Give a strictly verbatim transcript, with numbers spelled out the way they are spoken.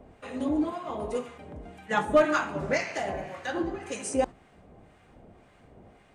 uno a otro la forma correcta de reportar una emergencia.